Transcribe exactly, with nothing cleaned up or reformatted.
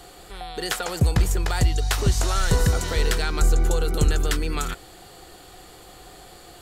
But it's always gonna be somebody to push lines. I pray to God my supporters don't ever meet my